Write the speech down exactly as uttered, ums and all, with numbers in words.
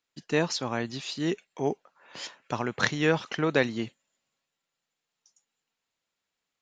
Le presbytère sera édifié au par le prieur Claude Allier.